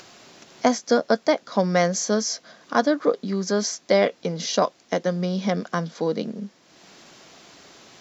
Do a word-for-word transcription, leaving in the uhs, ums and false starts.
as the attack commences other road users stared in shock at the mayhem unfolding